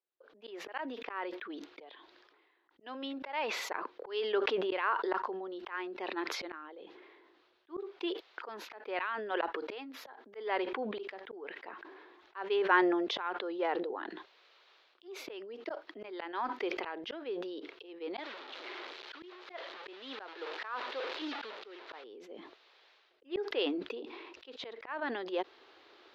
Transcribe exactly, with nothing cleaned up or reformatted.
di sradicare Twitter. Non mi interessa quello che dirà la comunità internazionale. Tutti constateranno la potenza della Repubblica Turca, aveva annunciato Erdogan. In seguito, nella notte tra giovedì e venerdì, Twitter veniva bloccato in tutto il paese. Gli utenti che cercavano di